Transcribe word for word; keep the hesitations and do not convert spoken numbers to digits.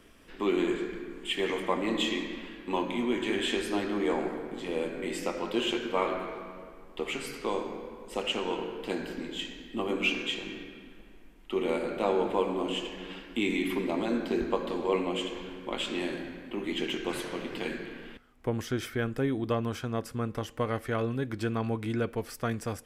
Były świeżo w pamięci mogiły, gdzie się znajdują, gdzie miejsca potyczek, walk. To wszystko zaczęło tętnić nowym życiem, które dało wolność i fundamenty pod tą wolność właśnie drugiej Rzeczypospolitej. Po mszy świętej udano się na cmentarz parafialny, gdzie na mogile powstańca